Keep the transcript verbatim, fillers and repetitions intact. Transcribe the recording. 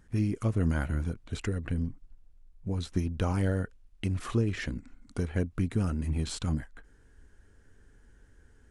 The other matter that disturbed him was the dire inflation that had begun in his stomach.